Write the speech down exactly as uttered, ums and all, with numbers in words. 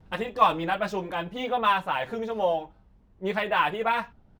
อาทิตย์ก่อนมีนัดประชุมกันพี่ก็มาสายครึ่งชั่วโมงมีใครด่าพี่ปะ